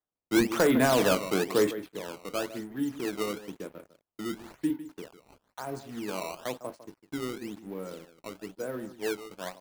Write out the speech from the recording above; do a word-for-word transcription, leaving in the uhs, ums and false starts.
We pray now, therefore, gracious God, that as we read your word together, you would speak to us as you are. Help us to hear these words as the very voice of our